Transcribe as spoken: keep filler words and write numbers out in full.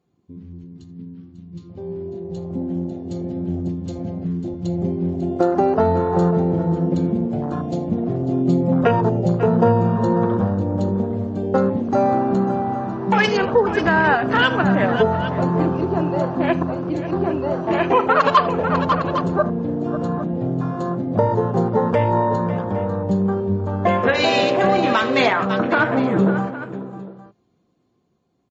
보이는 포즈가 사람 같아요. 이렇게 한데, 이렇게 한데. 저희 혜원이 막내야.